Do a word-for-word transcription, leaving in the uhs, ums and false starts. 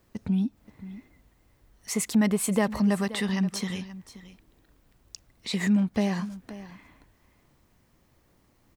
cette nuit, c'est ce qui m'a décidé à prendre la voiture et à me tirer. J'ai vu mon père.